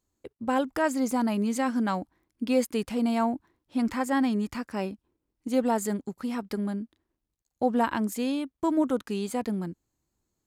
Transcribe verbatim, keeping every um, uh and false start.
Bulb गाज्रि जानायनि जाहोनाव गेस दैथायनायाव हेंथा जानायनि थाखाय जेब्ला जों उखैहाबदोंमोन, अब्ला आं जेबो मदद गैयै जादोंमोन।